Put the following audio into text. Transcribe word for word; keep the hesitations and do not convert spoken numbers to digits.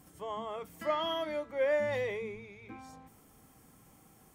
far from your grace.